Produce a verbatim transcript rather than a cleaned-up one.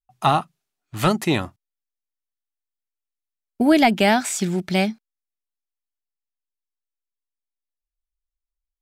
A vingt et un. Où est la gare, s'il vous plaît?